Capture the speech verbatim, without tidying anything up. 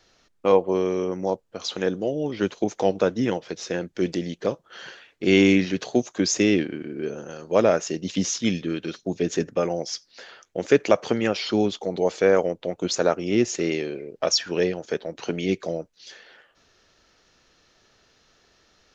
Alors, euh, moi, personnellement, je trouve, comme tu as dit, en fait, c'est un peu délicat. Et je trouve que c'est euh, euh, voilà, c'est difficile de, de trouver cette balance. En fait, la première chose qu'on doit faire en tant que salarié, c'est euh, assurer, en fait, en premier, qu'on